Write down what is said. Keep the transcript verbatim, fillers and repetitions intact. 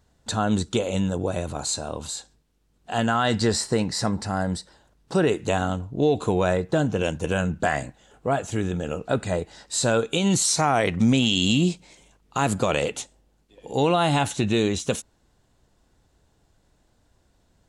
times get in the way of ourselves. And I just think sometimes, put it down, walk away, dun dun dun dun dun, bang, right through the middle. Okay, so inside me, I've got it. All I have to do is to